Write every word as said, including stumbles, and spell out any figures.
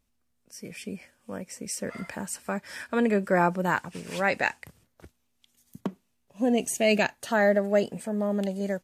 Let's see if she likes these certain pacifier. I'm going to go grab with that. I'll be right back. Linux Faye got tired of waiting for Mama to get her